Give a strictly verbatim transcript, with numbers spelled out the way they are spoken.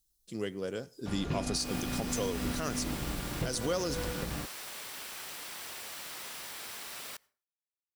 regulator, the Office of the Comptroller of the Currency, as well as